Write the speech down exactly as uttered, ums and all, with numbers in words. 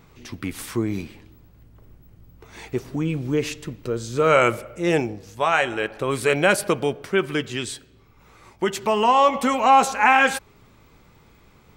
to be free, if we wish to preserve inviolate those inestimable privileges which belong to us as